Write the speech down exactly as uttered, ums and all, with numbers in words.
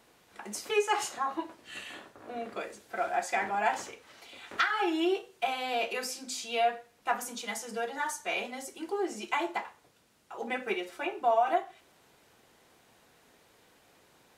Tá difícil achar uma coisa. Pronto, acho que agora achei. Aí é, eu sentia, tava sentindo essas dores nas pernas, inclusive, aí tá, o meu período foi embora.